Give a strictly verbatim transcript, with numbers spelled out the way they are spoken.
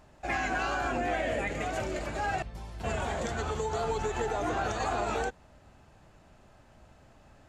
जो लोग हैं वो देखे जा सकते हैं।